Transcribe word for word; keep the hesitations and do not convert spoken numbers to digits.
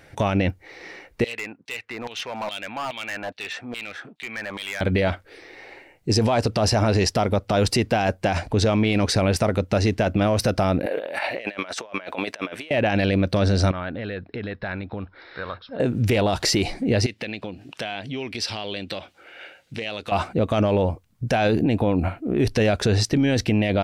mukaan, niin tehtiin, tehtiin uusi suomalainen maailmanennätys, miinus kymmenen miljardia. Ja se vaihtotasehan siis tarkoittaa just sitä, että kun se on miinuksella, niin se tarkoittaa sitä, että me ostetaan enemmän Suomeen kuin mitä me viedään, eli me toisin sanoen eletään niin kuin velaksi. velaksi. Ja sitten niin kuin tämä julkishallintovelka, joka on ollut täy, niin kuin yhtäjaksoisesti myöskin negatiivinen.